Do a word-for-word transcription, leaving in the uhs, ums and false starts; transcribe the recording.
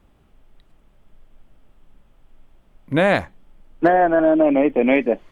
Ναι. Ναι, ναι, ναι, ναι, εννοείται, εννοείται.